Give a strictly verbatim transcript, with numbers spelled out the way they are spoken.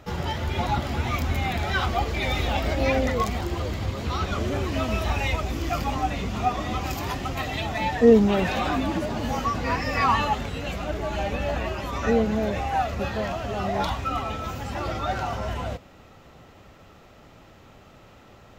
Ừ người Ừ người